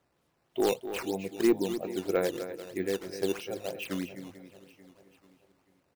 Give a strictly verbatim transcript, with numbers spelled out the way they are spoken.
То, чего мы требуем от Израиля, является совершенно очевидным.